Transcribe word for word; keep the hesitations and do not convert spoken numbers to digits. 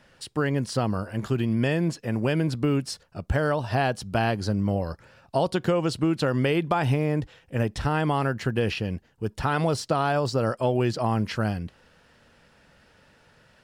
spring and summer, including men's and women's boots, apparel, hats, bags, and more. Alta-Covas boots are made by hand in a time-honored tradition with timeless styles that are always on trend.